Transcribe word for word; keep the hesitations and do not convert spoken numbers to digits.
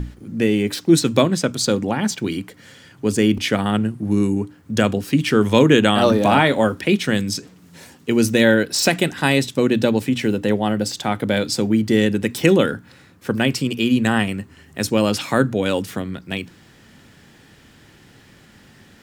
The exclusive bonus episode last week was a John Woo double feature voted on yeah. by our patrons. It was their second highest voted double feature that they wanted us to talk about. So we did The Killer from nineteen eighty-nine as well as Hard Boiled from nineteen